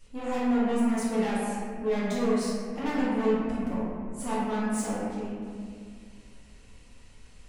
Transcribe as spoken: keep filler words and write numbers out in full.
You have no business with us. We are Jews and not a great people, said one sulkily.